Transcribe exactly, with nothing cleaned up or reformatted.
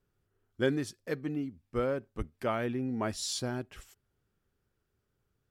Then this ebony bird beguiling my sad